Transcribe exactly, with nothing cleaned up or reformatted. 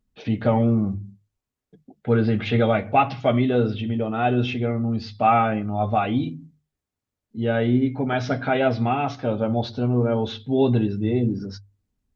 Ficam, por exemplo, chega lá, quatro famílias de milionários chegando num spa no Havaí, e aí começa a cair as máscaras, vai mostrando, né, os podres deles, assim.